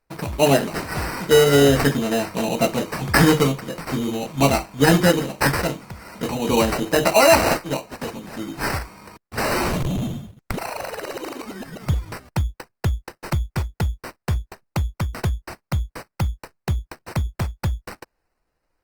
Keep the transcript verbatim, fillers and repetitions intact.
と思います。で、ぜひね、このオタク、グループロックで、僕もまだやりたいことがたくさん、今後動画にしていきたいと思います。以上、ステーションツー。